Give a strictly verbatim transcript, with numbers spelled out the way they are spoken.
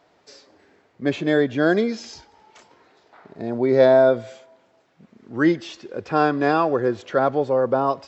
Missionary journeys, and we have reached a time now where his travels are about